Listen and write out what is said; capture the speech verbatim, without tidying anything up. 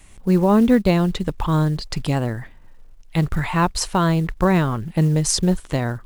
We wander down to the pond together, and perhaps find Brown and Miss Smith there.